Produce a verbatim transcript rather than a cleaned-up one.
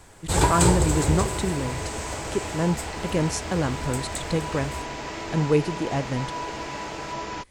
to find that he was not too late, Kit leant against a lamppost to take breath, and waited the advent